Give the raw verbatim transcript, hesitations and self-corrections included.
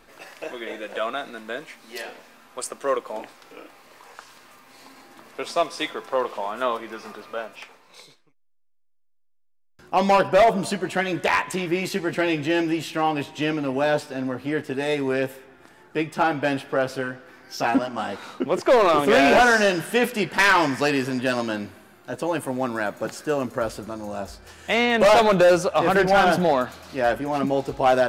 We're gonna eat a donut and then bench? Yeah. What's the protocol? There's some secret protocol. I know he doesn't just bench. I'm Mark Bell from Super Training dot T V, Super Training Gym, the strongest gym in the West, and we're here today with big-time bench presser, Silent Mike. What's going on, guys? three hundred fifty pounds, ladies and gentlemen. That's only for one rep, but still impressive nonetheless. And but someone does one hundred times more. Yeah, if you want to multiply that